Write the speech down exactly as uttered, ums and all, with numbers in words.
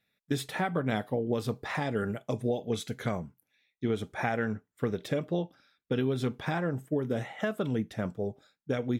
This tabernacle was a pattern of what was to come. It was a pattern for the temple, but it was a pattern for the heavenly temple that we